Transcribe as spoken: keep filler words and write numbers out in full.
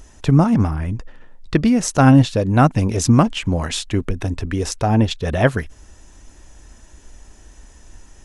To my mind, to be astonished at nothing is much more stupid than to be astonished at everything.